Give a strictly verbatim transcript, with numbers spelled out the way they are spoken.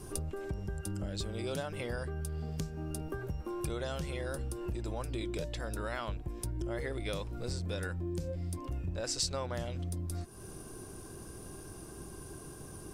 Alright, so when you go down here, go down here. Dude, the one dude got turned around. Alright, here we go. This is better. That's the snowman.